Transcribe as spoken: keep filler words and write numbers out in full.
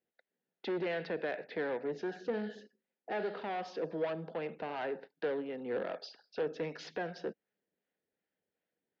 due to antibacterial resistance at a cost of one point five billion euros. So it's expensive.